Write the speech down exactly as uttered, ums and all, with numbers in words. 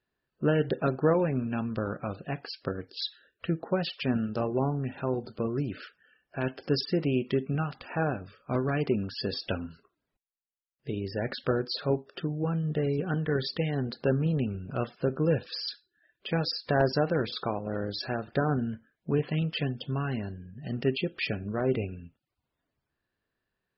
led a growing number of experts to question the long-held belief that the city did not have a writing system. These experts hoped to one day understand the meaning of the glyphs, just as other scholars have done with ancient Mayan and Egyptian writing.